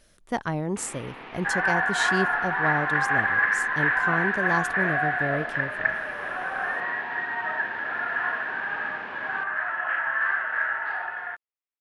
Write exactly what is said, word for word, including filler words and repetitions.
the iron safe and took out the sheaf of Wilder's letters and conned the last one over very carefully.